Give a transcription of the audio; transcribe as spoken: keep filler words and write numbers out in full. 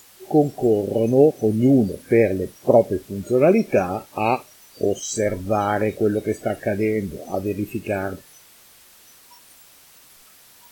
concorrono, ognuno per le proprie funzionalità, a osservare quello che sta accadendo, a verificare